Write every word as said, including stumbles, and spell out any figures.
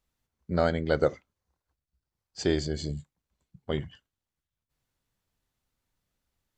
No, en Inglaterra. Sí, sí, sí. Muy bien.